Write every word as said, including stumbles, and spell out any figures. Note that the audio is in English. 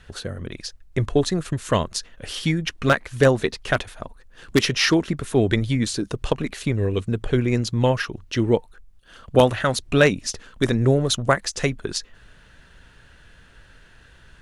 ceremonies, importing from France a huge black velvet catafalque, which had shortly before been used at the public funeral of Napoleon's Marshal Duroc, while the house blazed with enormous wax tapers.